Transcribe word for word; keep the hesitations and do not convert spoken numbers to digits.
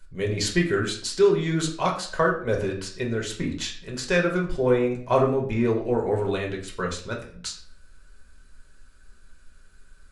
Many speakers still use aux cart methods in their speech instead of employing automobile or overland express methods.